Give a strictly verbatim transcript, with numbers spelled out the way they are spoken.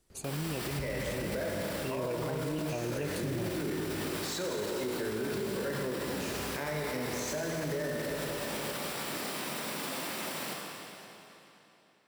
Sa famille a déménagé et a grandi à Yakima. So, if you're looking for a mortgage, I am selling them.